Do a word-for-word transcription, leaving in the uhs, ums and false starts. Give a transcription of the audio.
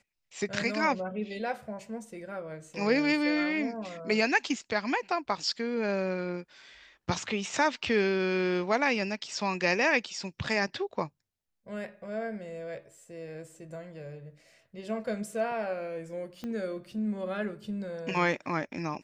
C'est Ah très non, en grave. arriver là, franchement, c'est grave. Ouais. Oui, C'est oui, oui, c'est oui, oui. vraiment. Mais euh, il y en a qui se permettent hein, parce que euh, parce qu'ils savent que voilà, il y en a qui sont en galère et qui sont prêts à tout, quoi. Ouais, ouais, ouais, mais ouais, c'est c'est dingue. euh, Les les gens comme ça, euh, ils ont aucune, aucune morale, aucune. euh, Ouais, ouais, non.